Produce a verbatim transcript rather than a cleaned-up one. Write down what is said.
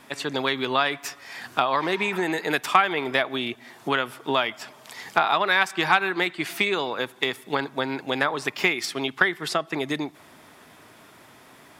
answered in the way we liked, uh, or maybe even in the, in the timing that we would have liked. Uh, I want to ask you, how did it make you feel if, if when, when, when that was the case? When you prayed for something, it didn't